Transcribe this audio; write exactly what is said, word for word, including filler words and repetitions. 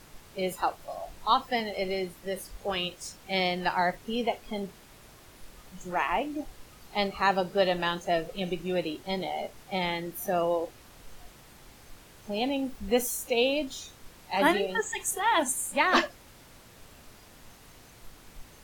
is helpful. Often it is this point in the R F P that can drag and have a good amount of ambiguity in it. And so planning this stage as planning you, the success. Yeah.